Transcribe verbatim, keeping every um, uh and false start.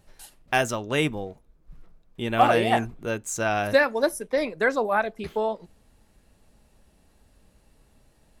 as a label. You know oh, what I yeah. mean? That's uh... that, well, that's the thing. There's a lot of people.